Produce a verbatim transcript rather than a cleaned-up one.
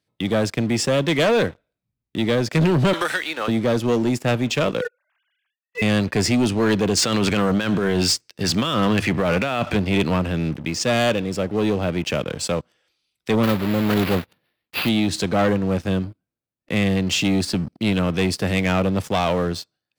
you guys can be sad together. You guys can remember, you know, you guys will at least have each other. And because he was worried that his son was going to remember his, his mom if he brought it up, and he didn't want him to be sad. And he's like, well, you'll have each other. So they went over memories of she used to garden with him, and she used to, you know, they used to hang out in the flowers.